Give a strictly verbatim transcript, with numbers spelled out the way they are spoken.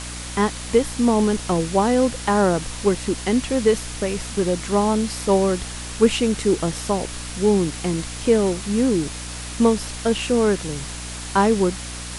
At this moment a wild Arab were to enter this place with a drawn sword, wishing to assault, wound, and kill you, most assuredly I would